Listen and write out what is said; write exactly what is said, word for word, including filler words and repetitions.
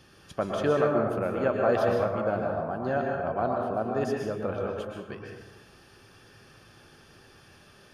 L'expansió de la confraria va ser ràpida en Alemanya, Brabant, Flandes i altres llocs propers.